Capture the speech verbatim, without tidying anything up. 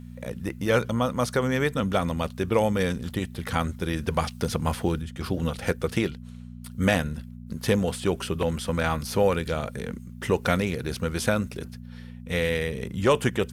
Ja, man, man ska vara medveten ibland om att det är bra med lite ytterkanter i debatten så att man får diskussioner att hetta till. Men sen måste ju också de som är ansvariga eh, plocka ner det som är väsentligt. Eh, jag tycker att